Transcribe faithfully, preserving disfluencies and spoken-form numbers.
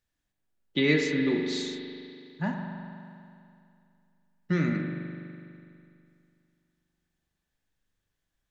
¿Qué es luz? ¿Ah? Hmm.